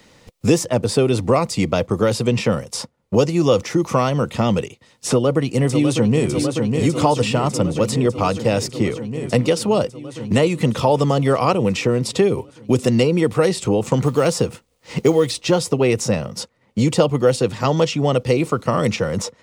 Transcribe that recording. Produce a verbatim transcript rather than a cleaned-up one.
This episode is brought to you by Progressive Insurance. Whether you love true crime or comedy, celebrity interviews celebrity, or news, celebrity, you call the shots on what's in your podcast queue. And guess what? Now you can call them on your auto insurance too, with the Name Your Price tool from Progressive. It works just the way it sounds. You tell Progressive how much you want to pay for car insurance,